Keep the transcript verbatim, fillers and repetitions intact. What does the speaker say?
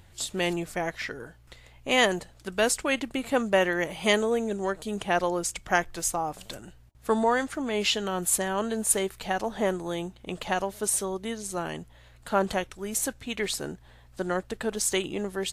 manufacturer. And the best way to become better at handling and working cattle is to practice often. For more information on sound and safe cattle handling and cattle facility design, contact Lisa Peterson, the North Dakota State University